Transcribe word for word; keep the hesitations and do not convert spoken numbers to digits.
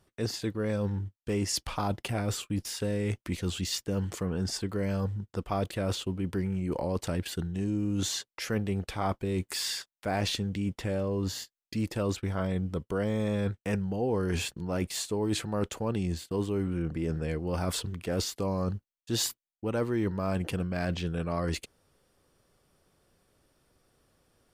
Instagram-based podcast, we'd say, because we stem from Instagram. The podcast will be bringing you all types of news, trending topics, fashion details, details behind the brand, and more, like stories from our twenties. Those will even be in there. We'll have some guests on. Just whatever your mind can imagine and ours can.